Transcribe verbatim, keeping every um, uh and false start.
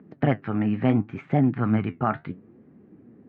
Спретваме ивенти, сендваме репорти.